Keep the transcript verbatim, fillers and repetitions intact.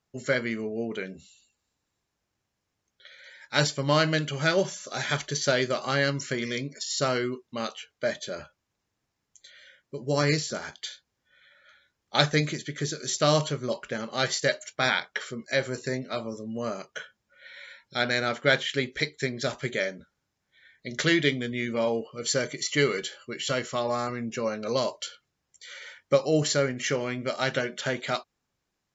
very rewarding. As for my mental health, I have to say that I am feeling so much better. But why is that? I think it's because at the start of lockdown, I stepped back from everything other than work. And then I've gradually picked things up again, including the new role of circuit steward, which so far I'm enjoying a lot, but also ensuring that I don't take up